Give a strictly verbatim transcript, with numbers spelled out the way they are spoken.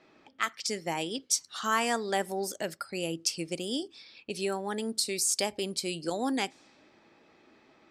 activate higher levels of creativity, if you're wanting to step into your next